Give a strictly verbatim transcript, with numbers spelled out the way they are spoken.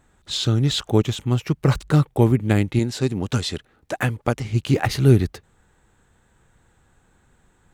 سٲنس کوچس منٛز چھ پرٛیتھ کانٛہہ کووڈ نٔینٹیٖن سۭتۍ متٲثر تہٕ امہ پتہٕ ہیٚکہ یہ اسہ لٲرِتھ